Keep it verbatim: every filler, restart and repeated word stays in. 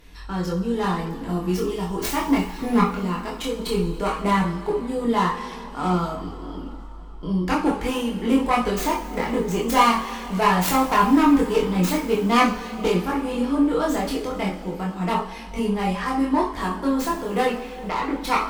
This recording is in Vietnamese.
Ờ, giống như là, ờ, ví dụ như là hội sách này, Ừm. hoặc là các chương trình tọa đàm cũng như là, ờ, ừm, các cuộc thi liên quan tới sách đã được diễn ra. Và sau tám năm thực hiện Ngày sách Việt Nam để phát huy hơn nữa giá trị tốt đẹp của văn hóa đọc, thì ngày hai mươi mốt tháng tư sắp tới đây đã được chọn